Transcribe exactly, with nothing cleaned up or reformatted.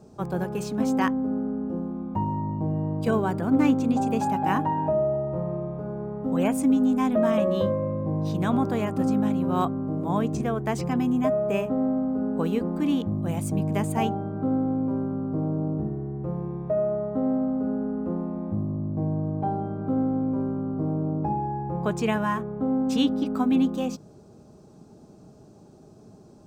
お届けしました。今日はどんな一日でしたか？お休みになる前に火の元や戸締まりをもう一度お確かめになってごゆっくりお休みください。こちらは地域コミュニケーション